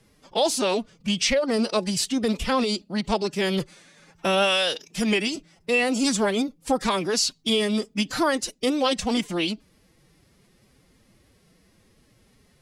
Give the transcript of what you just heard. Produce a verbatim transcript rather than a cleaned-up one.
Also, the chairman of the Steuben County Republican uh, Committee, and he is running for Congress in the current N Y twenty-three